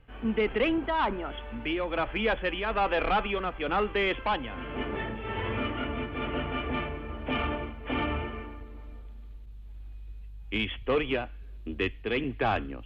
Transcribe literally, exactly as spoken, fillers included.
De treinta años. Biografía seriada de Radio Nacional de España. Historia de treinta años.